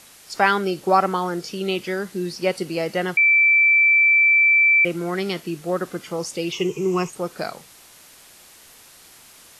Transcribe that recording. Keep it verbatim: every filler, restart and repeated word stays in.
has found the Guatemalan teenager who's yet to be identified Monday morning at the Border Patrol station in West Laco.